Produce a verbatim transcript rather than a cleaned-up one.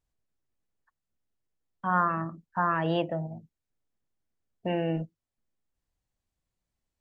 हाँ हाँ, ये तो है। हम्म।